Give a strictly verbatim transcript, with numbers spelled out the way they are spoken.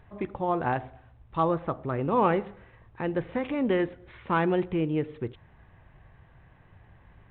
we call as power supply noise, and the second is simultaneous switch.